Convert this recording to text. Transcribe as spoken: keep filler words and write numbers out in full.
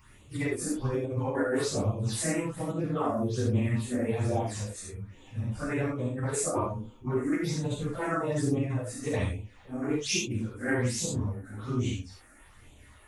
Get to play the over yourself, the same fundamental knowledge that man today has access to, and play up in yourself with reason as profound as man of today, and would achieve very similar conclusions.